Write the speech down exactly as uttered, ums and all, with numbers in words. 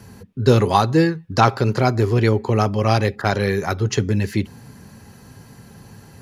dă roade, dacă într-adevăr e o colaborare care aduce beneficii